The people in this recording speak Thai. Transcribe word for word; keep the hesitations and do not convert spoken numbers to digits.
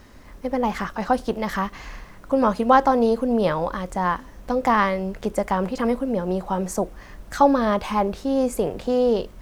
ไม่เป็นไรค่ะค่อยๆคิดนะคะคุณหมอคิดว่าตอนนี้คุณเหมียวอาจจะต้องการกิจกรรมที่ทำให้คุณเหมียวมีความสุขเข้ามาแทนที่สิ่งที่